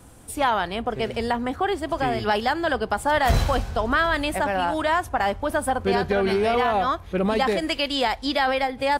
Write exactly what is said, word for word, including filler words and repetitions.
¿eh? Porque sí. en las mejores épocas sí. del bailando lo que pasaba era después tomaban esas figuras para después hacer teatro en el verano pero, Maite, y la gente quería ir a ver al teatro